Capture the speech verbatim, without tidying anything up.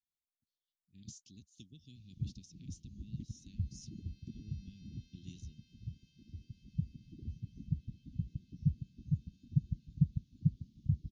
Erst letzte Woche habe ich das erste Mal Sam's von Coleman gelesen.